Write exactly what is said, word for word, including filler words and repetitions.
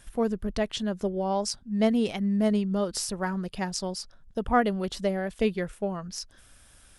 For the protection of the walls, many and many moats surround the castles, the part in which they are a figure forms.